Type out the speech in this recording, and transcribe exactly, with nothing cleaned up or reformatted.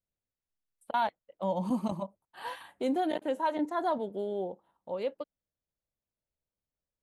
쌓, 어, 인터넷에 사진 찾아보고, 어, 예쁜